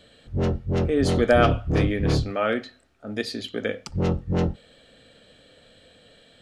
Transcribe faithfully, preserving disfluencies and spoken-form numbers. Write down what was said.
Here's without the unison mode, and this is with it.